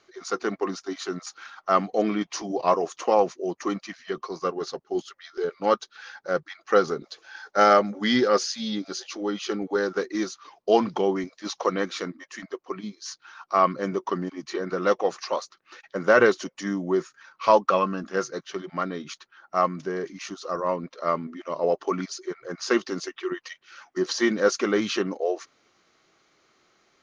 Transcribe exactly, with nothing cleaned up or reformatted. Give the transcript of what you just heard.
in certain police stations, um, only two out of twelve or twenty vehicles that were supposed to be there not uh, being present. Um, we are seeing a situation where there is ongoing disconnection between the police um, and the community, and the lack of trust. And that has to do with how government has actually managed um, the issues around um, you know, our police and, and safety and security. We've seen escalation of